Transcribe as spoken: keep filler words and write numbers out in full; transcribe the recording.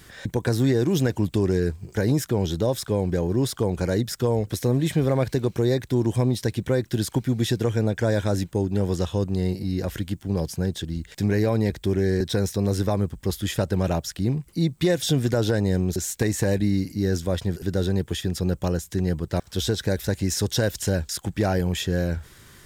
Pokazuje różne kultury, ukraińską, żydowską, białoruską, karaibską. Postanowiliśmy w ramach tego projektu uruchomić taki projekt, który skupiłby się trochę na krajach Azji Południowo-Zachodniej i Afryki Północnej, czyli w tym rejonie, który często nazywamy po prostu światem arabskim. I pierwszym wydarzeniem z tej serii jest właśnie wydarzenie poświęcone Palestynie, bo tam troszeczkę jak w takiej soczewce skupiają się